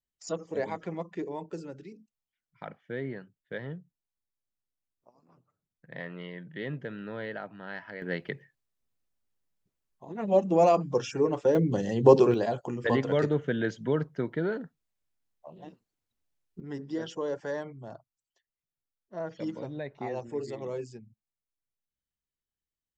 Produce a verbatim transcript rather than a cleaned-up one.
صفر يا حكم مكي وانقذ مدريد. حرفيا فاهم. آه. يعني بيندم ان هو يلعب معايا حاجه زي كده. انا برضه بلعب برشلونة فاهم، يعني بدور العيال كل انت ليك فترة كده. برضه في السبورت وكده. مديها طب شوية فاهم. آه طب فيفا بقول لك ايه يا على فورزا زميلي، هورايزن.